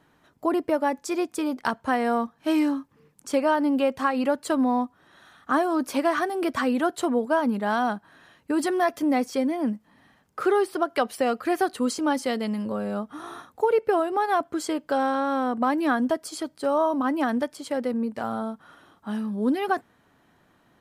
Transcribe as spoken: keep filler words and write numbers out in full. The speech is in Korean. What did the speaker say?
꼬리뼈가 찌릿찌릿 아파요. 에휴, 제가 하는 게 다 이렇죠 뭐. 아유, 제가 하는 게 다 이렇죠 뭐가 아니라 요즘 같은 날씨에는 그럴 수밖에 없어요. 그래서 조심하셔야 되는 거예요. 꼬리뼈 얼마나 아프실까. 많이 안 다치셨죠? 많이 안 다치셔야 됩니다. 아유, 오늘 같은